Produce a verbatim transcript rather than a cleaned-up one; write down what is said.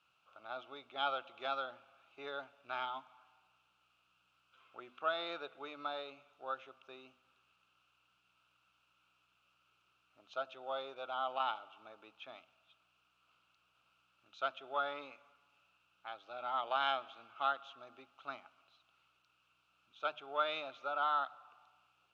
And as we gather together here now, we pray that we may worship Thee in such a way that our lives may be changed, in such a way as that our lives and hearts may be cleansed, in such a way as that our